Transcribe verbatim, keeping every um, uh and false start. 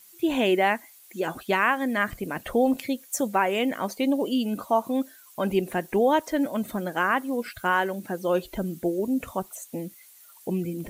Die Hader, die auch Jahre nach dem Atomkrieg zuweilen aus den Ruinen krochen und dem verdorrten und von Radiostrahlung verseuchten Boden trotzten, um den